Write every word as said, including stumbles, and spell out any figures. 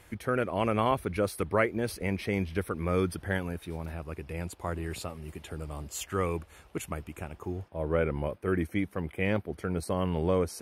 You turn it on and off, adjust the brightness, and change different modes. Apparently, if you want to have like a dance party or something, you could turn it on strobe, which might be kind of cool. All right, I'm about thirty feet from camp. We'll turn this on the lowest